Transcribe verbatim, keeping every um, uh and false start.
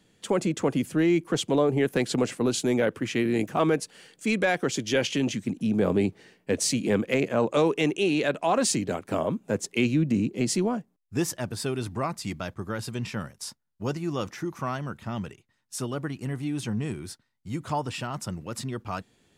twenty twenty-three. Chris Malone here. Thanks so much for listening. I appreciate any comments, feedback, or suggestions. You can email me at C M A L O N E at Audacy dot com. That's A U D A C Y. This episode is brought to you by Progressive Insurance. Whether you love true crime or comedy, celebrity interviews or news, you call the shots on what's in your pod.